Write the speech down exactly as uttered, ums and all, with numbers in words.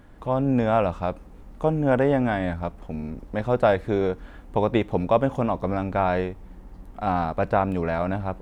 ก้อนเนื้อเหรอครับก้อนเนื้อได้ยังไงอะครับผมไม่เข้าใจคือปกติผมก็เป็นคนออกกำลังกายประจำอยู่แล้วนะครับ